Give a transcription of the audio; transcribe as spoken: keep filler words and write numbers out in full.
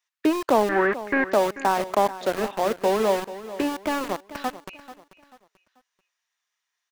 邊個會知道大角咀海寶路邊間雲吞麵？